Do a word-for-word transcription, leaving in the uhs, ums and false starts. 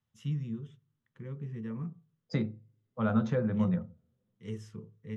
Insidious, creo que se llama. Sí, o La Noche del Eh, Demonio. Eso,